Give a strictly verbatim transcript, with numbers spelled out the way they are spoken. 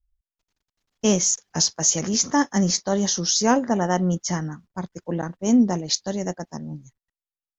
És especialista en història social de l'edat mitjana, particularment de la història de Catalunya.